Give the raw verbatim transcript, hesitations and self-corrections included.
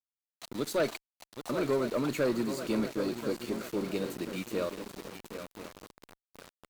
Looks like I'm gonna go over. I'm gonna try to do this gimmick really quick here before we get into the detail.